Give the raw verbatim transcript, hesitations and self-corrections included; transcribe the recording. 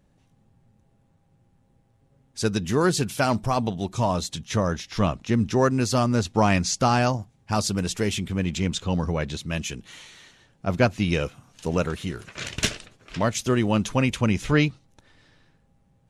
said the jurors had found probable cause to charge Trump. Jim Jordan is on this, Brian Stile, House Administration Committee, James Comer, who I just mentioned. I've got the uh, the letter here. March thirty-first, twenty twenty-three.